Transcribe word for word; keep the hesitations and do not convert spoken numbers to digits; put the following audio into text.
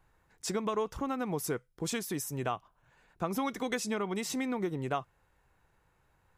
지금 바로 토론하는 모습 보실 수 있습니다. 방송을 듣고 계신 여러분이 시민논객입니다.